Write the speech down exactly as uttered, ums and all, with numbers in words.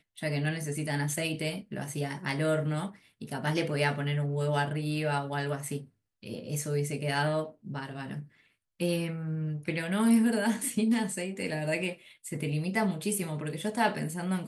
ya que no necesitan aceite, lo hacía al horno y capaz le podía poner un huevo arriba o algo así. Eh, eso hubiese quedado bárbaro. Em, pero no es verdad, sin aceite, la verdad que se te limita muchísimo, porque yo estaba pensando en